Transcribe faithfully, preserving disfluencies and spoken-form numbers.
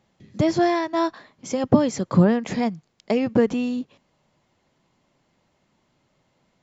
That's why ah now Singapore is a Korean trend everybody